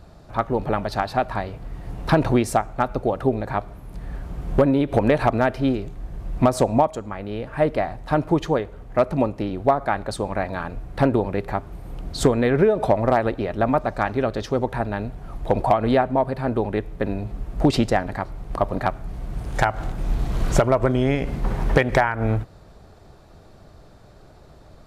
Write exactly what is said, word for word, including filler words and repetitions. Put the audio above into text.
พรรครวมพลังประชาชาติไทยท่านทวีศักดิ์ ณ ตะกั่วทุ่งนะครับวันนี้ผมได้ทำหน้าที่มาส่งมอบจดหมายนี้ให้แก่ท่านผู้ช่วยรัฐมนตรีว่าการกระทรวงแรงงานท่านดวงฤทธิ์ครับส่วนในเรื่องของรายละเอียดและมาตรการที่เราจะช่วยพวกท่านนั้นผมขออนุญาตมอบให้ท่านดวงฤทธิ์เป็นผู้ชี้แจงนะครับขอบคุณครับครับสำหรับวันนี้เป็นการ